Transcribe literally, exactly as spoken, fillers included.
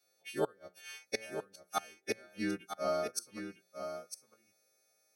Peoria, and I interviewed uh, interviewed uh, somebody